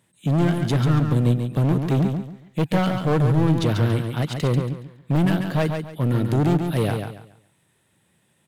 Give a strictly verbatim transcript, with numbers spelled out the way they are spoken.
ᱤᱧᱟᱹᱜ ᱡᱟᱦᱟᱸ ᱵᱟᱹᱱᱤᱡ ᱵᱟᱹᱱᱩᱜ ᱛᱤᱧ, ᱮᱴᱟᱜ ᱦᱚᱲ ᱦᱚᱸ ᱡᱟᱦᱟᱸᱭ ᱟᱡ ᱴᱷᱮᱱ ᱢᱮᱱᱟᱜ ᱠᱷᱟᱡ ᱚᱱᱟ ᱫᱩᱨᱤᱵᱽ ᱟᱭᱟᱜ